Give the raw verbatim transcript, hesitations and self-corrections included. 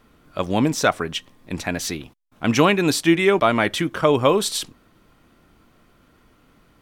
of women's suffrage in Tennessee. I'm joined in the studio by my two co-hosts.